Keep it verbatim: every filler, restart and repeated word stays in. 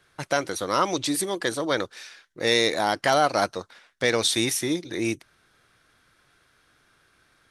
Bastante, sonaba muchísimo que eso, bueno, eh, a cada rato. Pero sí, sí, y